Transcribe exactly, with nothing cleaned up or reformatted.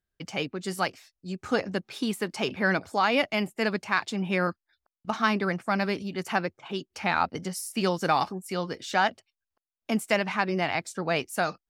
tape, which is like you put the piece of tape hair and apply it. Instead of attaching hair behind or in front of it, you just have a tape tab that just seals it off and seals it shut instead of having that extra weight. So